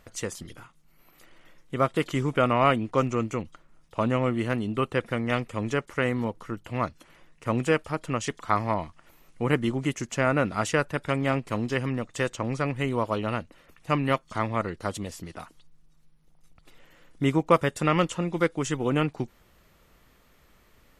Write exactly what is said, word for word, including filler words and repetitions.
같이 했습니다. 이 밖에 기후변화와 인권 존중, 번영을 위한 인도태평양 경제 프레임워크를 통한 경제 파트너십 강화와 올해 미국이 주최하는 아시아태평양 경제협력체 정상회의와 관련한 협력 강화를 다짐했습니다. 미국과 베트남은 천구백구십오 년 국